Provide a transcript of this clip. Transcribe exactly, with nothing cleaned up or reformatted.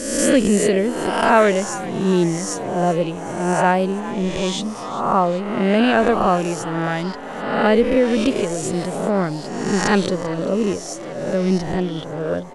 consider cowardice, meanness, levity, anxiety, impatience, folly, and many other qualities of the mind might appear ridiculous and deformed, contemptible and odious, though independent of the will.